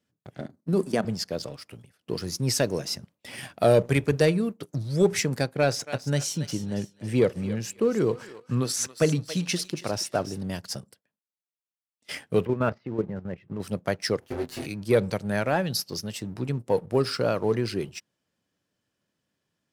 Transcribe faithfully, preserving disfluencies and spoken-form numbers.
А, ну, я бы не сказал, что миф, тоже з не согласен. А, преподают, в общем, как раз относительно верную историю, но с политически проставленными акцентами. Вот у нас сегодня, значит, нужно подчеркивать гендерное равенство, значит, будем по больше о роли женщин.